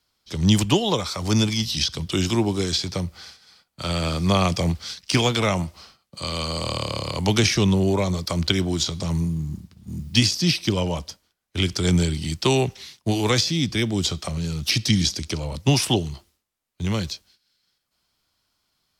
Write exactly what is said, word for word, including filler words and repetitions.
Не в долларах, а в энергетическом. То есть, грубо говоря, если там э, на там, килограмм э, обогащенного урана там требуется там, десять тысяч киловатт электроэнергии, то у России требуется там, четыреста киловатт. Ну, условно. Понимаете?